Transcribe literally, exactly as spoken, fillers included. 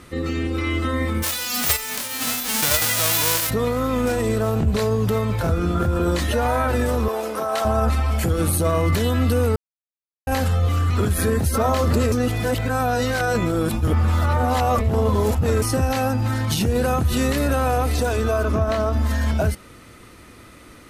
Veyran buldum kallık yar yolunga, göz aldımdı üzük saldık neknayan ötüp ak olup esen, yirak yirak çaylarga